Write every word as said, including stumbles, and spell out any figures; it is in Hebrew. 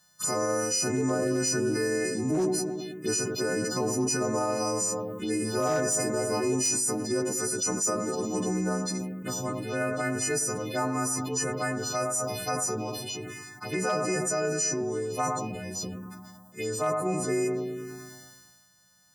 השנים האלה של אימות, יש התערבות של המערב, לישראל, שני הדברים שסעודיה תופסת שם צד מאוד מאוד דומיננטי. אנחנו מדברים על אלפיים ושש עשרה, אבל גם הסיפור של אלפיים ואחת עשרה מאוד חשוב. האביב הערבי יצר איזשהו ואקום באזור. ואקום זה